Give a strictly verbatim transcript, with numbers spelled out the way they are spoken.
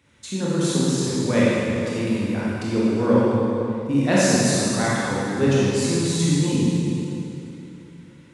universalistic way of taking the ideal world, the essence of practical religion seems to me